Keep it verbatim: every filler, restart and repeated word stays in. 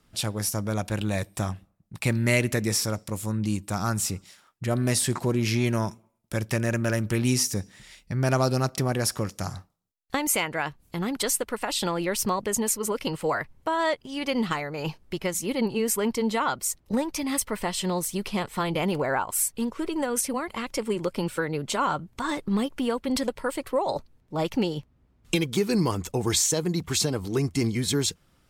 c'ha questa bella perletta che merita di essere approfondita. Anzi, ho già messo il cuoricino per tenermela in playlist e me la vado un attimo a riascoltare. I'm Sandra, and I'm just the professional your small business was looking for. But you didn't hire me because you didn't use LinkedIn Jobs. LinkedIn has professionals you can't find anywhere else, including those who aren't actively looking for a new job, but might be open to the perfect role, like me. In a given month, over seventy percent of LinkedIn users